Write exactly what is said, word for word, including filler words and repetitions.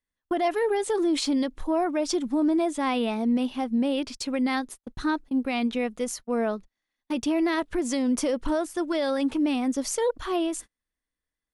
Whatever resolution a poor wretched woman as I am may have made to renounce the pomp and grandeur of this world, I dare not presume to oppose the will and commands of so pious